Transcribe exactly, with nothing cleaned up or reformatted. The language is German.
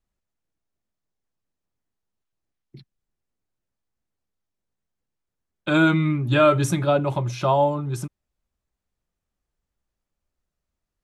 Ähm, ja, wir sind gerade noch am Schauen. Wir sind